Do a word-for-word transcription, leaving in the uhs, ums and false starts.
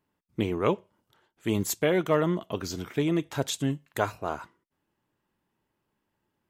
Ní raibh, bhí an spéir gurm agus an chrainn ag titnú gach lá.